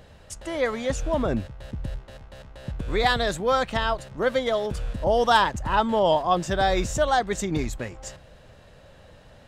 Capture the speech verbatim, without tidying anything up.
Mysterious woman. Rihanna's workout revealed. All that and more on today's Celebrity Newsbeat.